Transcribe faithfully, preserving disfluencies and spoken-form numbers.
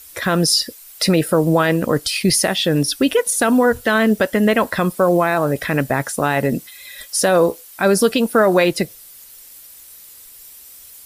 comes to me for one or two sessions, we get some work done, but then they don't come for a while and they kind of backslide. And so I was looking for a way to